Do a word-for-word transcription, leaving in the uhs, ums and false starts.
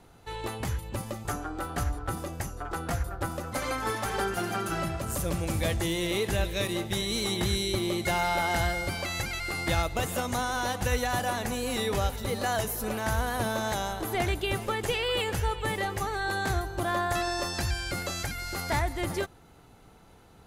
زمونږ ډېره غریبي ده بیا به زما د یارانې واخلي لاسونه زړګې په دې خبره مه خوره ستا د